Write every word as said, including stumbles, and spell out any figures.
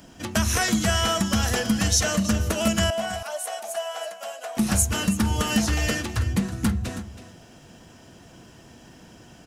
تحيا الله اللي شرفونا حسب سالفنا وحسب المواجب.